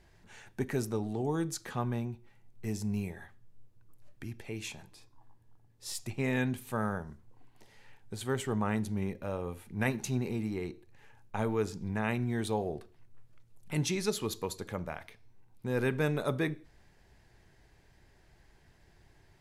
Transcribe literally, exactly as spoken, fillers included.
because the Lord's coming is near. Be patient. Stand firm. This verse reminds me of nineteen eighty-eight. I was nine years old, and Jesus was supposed to come back. It had been a big